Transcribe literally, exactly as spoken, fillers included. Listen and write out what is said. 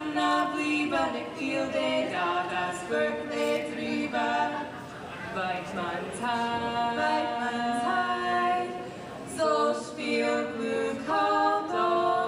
Na blíbenig fielde das Berkeley drüber. Weidmannsheim, Weidmannsheim, so viel Glück.